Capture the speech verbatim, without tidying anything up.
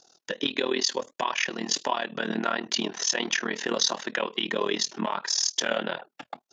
The egoist was partially inspired by the nineteenth century philosophical egoist Max Stirner.